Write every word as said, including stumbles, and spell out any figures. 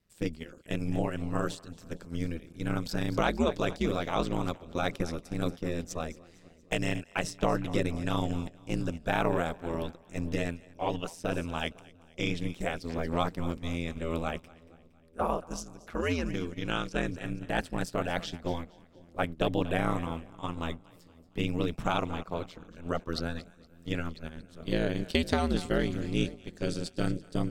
figure and more immersed into the community. You know what I'm saying? But I grew up like you. Like, I was growing up with black kids, Latino kids, like, and then I started getting known in the battle rap world, and then all of a sudden, like, Asian cats was, like, rocking with me, and they were like, oh, this is the Korean dude, you know what I'm saying? And that's when I started actually going, like, double down on, on like, being really proud of my culture and representing. You know what I'm saying? So, yeah, and K-Town is very unique because it's done, done